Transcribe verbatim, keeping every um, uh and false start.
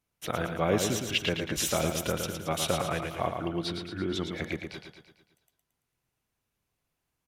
Ein weißes, beständiges Salz, das in Wasser eine farblose Lösung ergibt.